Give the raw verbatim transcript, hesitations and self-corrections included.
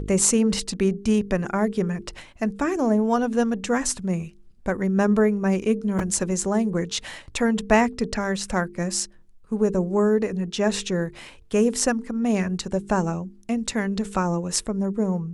They seemed to be deep in argument, and finally one of them addressed me, but remembering my ignorance of his language, turned back to Tarstarchus, who with a word and a gesture gave some command to the fellow, and turned to follow us from the room.